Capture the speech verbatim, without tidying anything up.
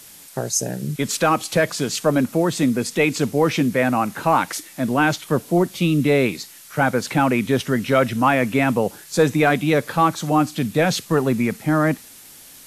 Carson. It stops Texas from enforcing the state's abortion ban on Cox and lasts for fourteen days. Travis County District Judge Maya Gamble says the idea Cox wants to desperately be a parent